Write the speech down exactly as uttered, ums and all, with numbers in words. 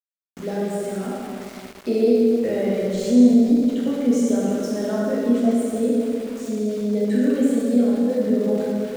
Bla, et cetera. Et euh, Jimmy, je trouve que c'est un personnage un peu effacé, qui a toujours essayé un peu de rentrer